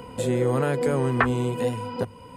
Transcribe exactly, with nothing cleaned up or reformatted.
She wanna go with me.